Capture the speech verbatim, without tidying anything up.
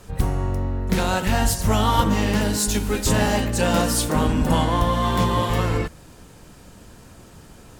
God has promised to protect us from harm.